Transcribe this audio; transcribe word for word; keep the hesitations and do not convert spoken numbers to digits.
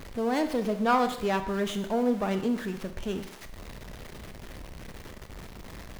The lancers acknowledged the apparition only by an increase of pace.